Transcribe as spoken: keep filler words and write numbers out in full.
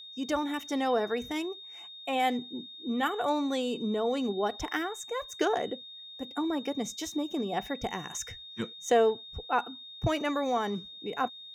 You don't have to know everything. And not only knowing what to ask, that's good, but oh my goodness, just making the effort to ask. Yep. So uh, point number one,